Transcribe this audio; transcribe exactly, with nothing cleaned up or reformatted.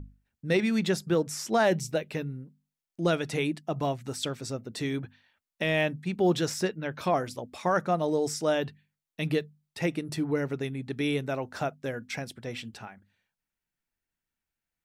Maybe we just build sleds that can levitate above the surface of the tube, and people will just sit in their cars. They'll park on a little sled and get taken to wherever they need to be, and that'll cut their transportation time.